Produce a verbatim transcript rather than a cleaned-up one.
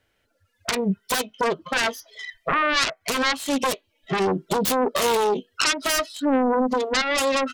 and take the class, or and also get um, into a contest to win the moderator